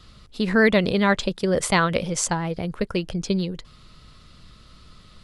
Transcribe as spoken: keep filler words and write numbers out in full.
He heard an inarticulate sound at his side and quickly continued.